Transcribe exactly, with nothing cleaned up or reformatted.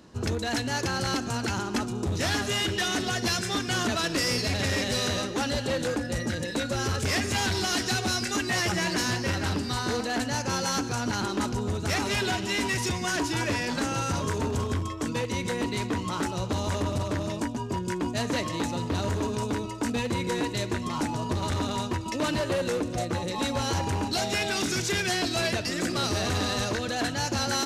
udah nakala kana mabu jezi dalla jamuna banele wanele lele wa jezi la jamuna jalane lamma udah nakala kana mabu jezi lo jini suwa chirelo mbedige de bumalobo ezeli sonjao mbedige de bumalobo wanele lele wa lo jini su chirelo ima udah nakala